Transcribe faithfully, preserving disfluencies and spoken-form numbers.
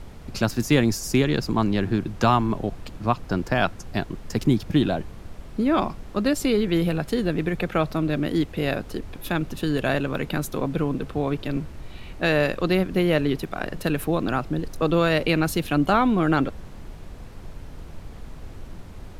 klassificeringsserie som anger hur damm- och vattentät en teknikpryl är. Ja, och det ser ju vi hela tiden. Vi brukar prata om det med I P typ femtiofyra eller vad det kan stå beroende på vilken... Eh, och det, det gäller ju typ telefoner och allt möjligt. Och då är ena siffran damm och den andra